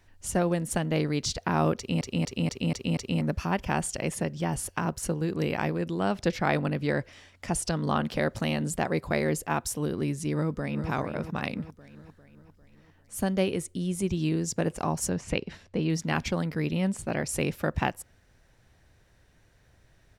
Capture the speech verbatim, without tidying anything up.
So when Sunday reached out and, and, and, and, and, and the podcast, I said, yes, absolutely. I would love to try one of your custom lawn care plans that requires absolutely zero brain power of mine. Sunday is easy to use, but it's also safe. They use natural ingredients that are safe for pets.